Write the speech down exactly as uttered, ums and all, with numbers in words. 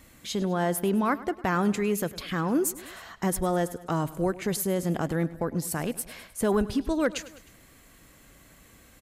was they marked the boundaries of towns as well as uh, fortresses and other important sites. So when people were tr-